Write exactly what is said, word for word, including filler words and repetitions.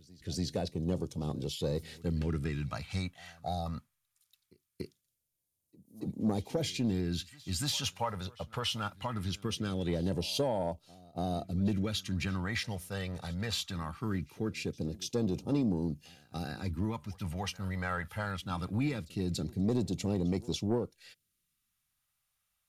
because these guys can never come out and just say they're motivated by hate. Um, it, my question is, is this just part of his, a person, part of his personality I never saw, uh, a Midwestern generational thing I missed in our hurried courtship and extended honeymoon? Uh, I grew up with divorced and remarried parents. Now that we have kids, I'm committed to trying to make this work.